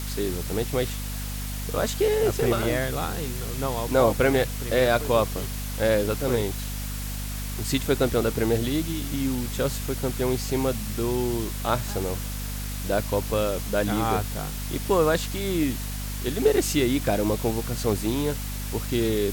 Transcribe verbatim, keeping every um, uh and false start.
não sei exatamente, mas eu acho que é, a sei Premier lá, lá e não, não, a não, Copa, a Premier, Premier é a Copa, é, exatamente. Foi. O City foi campeão da Premier League e o Chelsea foi campeão em cima do Arsenal, da Copa da Liga. Ah, tá. E pô, eu acho que ele merecia aí, cara, uma convocaçãozinha, porque